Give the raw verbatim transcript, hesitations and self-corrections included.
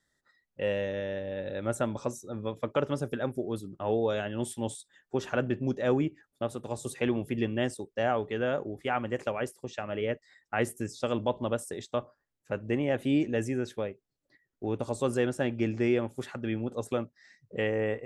آه مثلا بخص... فكرت مثلا في الانف واذن اهو، يعني نص نص، فيهوش حالات بتموت قوي، في نفس التخصص حلو ومفيد للناس وبتاع وكده، وفي عمليات لو عايز تخش عمليات، عايز تشتغل بطنه بس قشطه، فالدنيا فيه لذيذه شويه. وتخصصات زي مثلا الجلديه ما فيهوش حد بيموت اصلا. آه